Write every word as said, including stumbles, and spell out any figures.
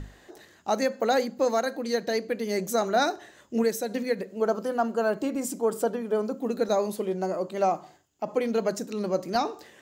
அதே போல் இப்போ வரக்கூடிய டைப்ரைட்டிங் எக்ஸாமில் உங்களுடைய சர்டிஃபிகேட் உங்களோட பற்றி நமக்கு டிடிசி கோட் சர்டிஃபிகேட் வந்து கொடுக்குறதாகவும் சொல்லியிருந்தாங்க. ஓகேங்களா? அப்படின்ற பட்சத்தில் வந்து பார்த்திங்கன்னா